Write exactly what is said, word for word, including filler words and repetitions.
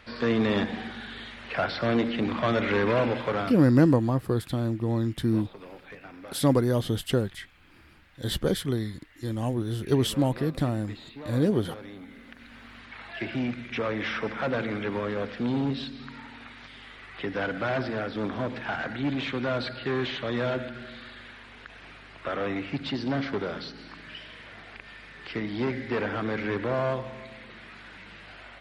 I can remember my first time going to somebody else's church, especially, you know, I was, it was small kid time, and it was که در بعضی از اونها تعبیری شده است که شاید برای هیچ چیز نشده است که یک درهم ربا